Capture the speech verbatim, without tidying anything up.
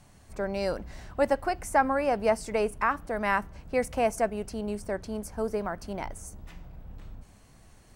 Afternoon. With a quick summary of yesterday's aftermath, here's K S W T News thirteen's Jose Martinez.